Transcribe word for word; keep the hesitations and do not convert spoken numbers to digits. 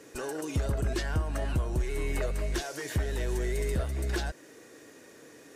Low, yeah, but now I'm on my way up. I've been feeling way up.